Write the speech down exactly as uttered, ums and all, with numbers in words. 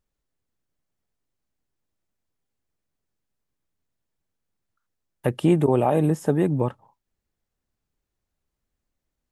اكيد، والعيل لسه بيكبر.